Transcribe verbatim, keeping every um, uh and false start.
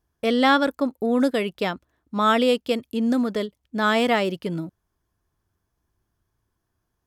എല്ലാവർക്കും ഊണു കഴിക്കാം മാളിയയ്ക്കൻ ഇന്നുമുതൽ നായരായിരിക്കുന്നു.